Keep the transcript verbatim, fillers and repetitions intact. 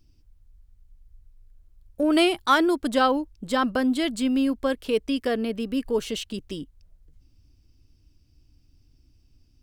उ'नें अनउपजाऊ जां बंजर जिमीं उप्पर खेती करने दी बी कोशश कीती।